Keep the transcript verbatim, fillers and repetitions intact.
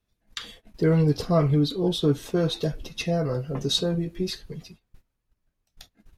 During the time he was also first deputy chairman of the Soviet Peace Committee.